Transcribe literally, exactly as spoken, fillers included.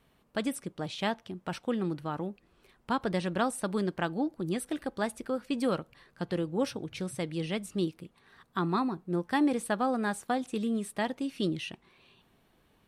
По детской площадке, по школьному двору. Папа даже брал с собой на прогулку несколько пластиковых ведерок, которые Гоша учился объезжать змейкой, а мама мелками рисовала на асфальте линии старта и финиша.